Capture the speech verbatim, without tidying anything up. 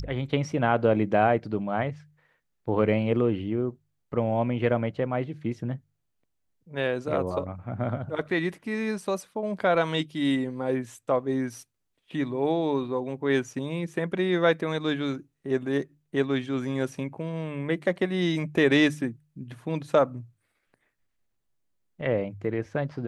a gente é ensinado a lidar e tudo mais, porém elogio para um homem geralmente é mais difícil, né? É, Eu, exato. Só- eu acredito que só se for um cara meio que mais, talvez, estiloso, alguma coisa assim, sempre vai ter um elogio, ele, elogiozinho assim, com meio que aquele interesse de fundo, sabe? é interessante isso